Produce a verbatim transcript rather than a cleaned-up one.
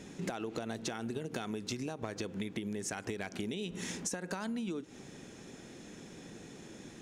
તાલુકાના ચાંદગઢ ગામે જિલ્લા ભાજપની ટીમને સાથે રાખીને સરકારની યોજના